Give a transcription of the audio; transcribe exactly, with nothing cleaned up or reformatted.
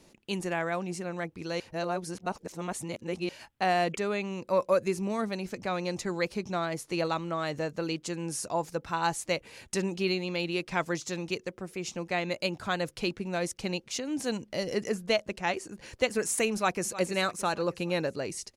ins and around New Zealand Rugby League allows us uh, doing, or, or there's more of an effort going in to recognise the alumni, the, the legends of the past that didn't get any media coverage, didn't get the professional game, and kind of keeping those connections. And is that the case? That's what it seems like as, as an outsider looking in, at least.